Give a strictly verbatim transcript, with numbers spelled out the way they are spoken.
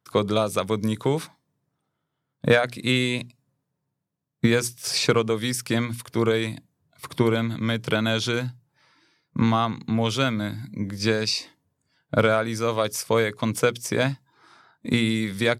tylko dla zawodników, jak i jest środowiskiem, w, której, w którym my, trenerzy, ma, możemy gdzieś realizować swoje koncepcje i w jak,